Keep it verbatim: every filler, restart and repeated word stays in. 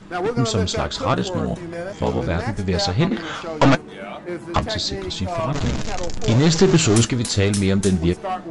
som en slags rettesnor for, hvor verden bevæger sig hen, og man fremtidssikrer sin forretning. I næste episode skal vi tale mere om den virkelighed.